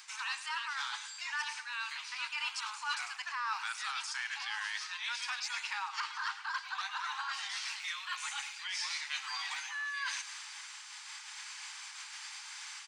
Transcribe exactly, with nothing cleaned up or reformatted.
Zephyr, you're not around. Are you getting too close to the cow? That's not sanitary. Don't touch the cow.